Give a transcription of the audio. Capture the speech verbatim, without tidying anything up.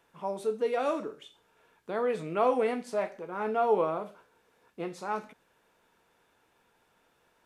because of the odors. There is no insect that I know of in South Carolina